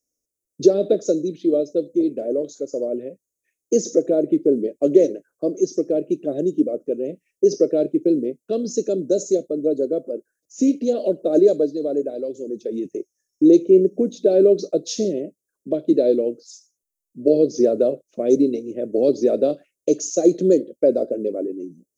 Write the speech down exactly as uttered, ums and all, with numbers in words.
जहां तक संदीप श्रीवास्तव के डायलॉग्स का सवाल है, इस प्रकार की फिल्में, अगेन हम इस प्रकार की कहानी की बात कर रहे हैं, इस प्रकार की फिल्में कम से कम दस या पंद्रह जगह पर सीटियां और तालियां बजने वाले डायलॉग्स होने चाहिए थे। लेकिन कुछ डायलॉग्स अच्छे हैं, बाकी डायलॉग्स बहुत ज्यादा फायरी नहीं है, बहुत ज्यादा एक्साइटमेंट पैदा करने वाले नहीं है।